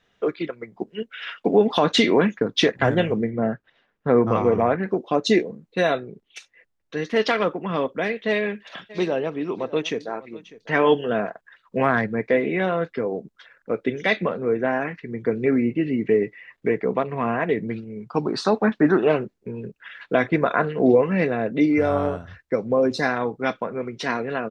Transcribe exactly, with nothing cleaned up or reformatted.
đôi khi là mình cũng cũng cũng khó chịu ấy, kiểu chuyện cá nhân của mình mà ừ, mọi người Ờ. nói thế cũng khó chịu. Thế là thế, thế chắc là cũng hợp đấy. Thế bây giờ nha, ví dụ mà tôi chuyển vào thì theo ông là ngoài mấy cái ờ, kiểu ờ, tính cách mọi người ra ấy, thì mình cần lưu ý cái gì về về kiểu văn hóa để mình không bị sốc ấy, ví dụ như là ừ, là khi mà ăn uống hay là đi ờ, À. kiểu mời chào gặp mọi người mình chào như nào